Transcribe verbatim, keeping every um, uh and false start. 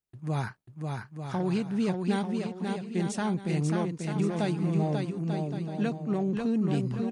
ว่าว่าเขาเฮ็ดเวียกนักนักเป็นสร้างแปลงรถอยู่ใต้อุโมงค์ลึกลงพื้นดิน